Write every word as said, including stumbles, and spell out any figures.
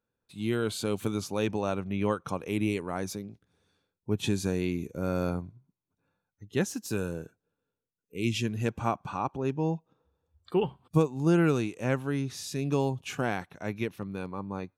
year or so for this label out of New York called eighty-eight Rising, which is a, uh, I guess it's a Asian hip hop pop label. Cool. But literally every single track I get from them, I'm like,